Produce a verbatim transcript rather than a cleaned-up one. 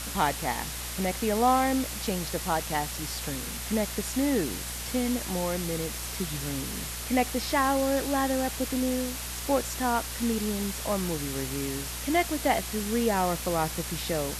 podcast. Connect the alarm, change the podcast you stream. Connect the snooze, ten more minutes to dream. Connect the shower, lather up with the news, sports talk, comedians, or movie reviews. Connect with that three-hour philosophy show,